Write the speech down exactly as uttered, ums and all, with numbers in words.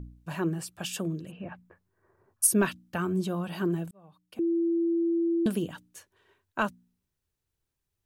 av hennes personlighet. Smärtan gör henne vaken och vet att